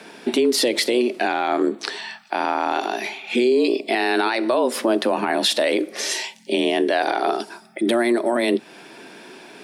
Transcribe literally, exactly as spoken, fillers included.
nineteen sixty, um, uh, he and I both went to Ohio State, and uh, during orient.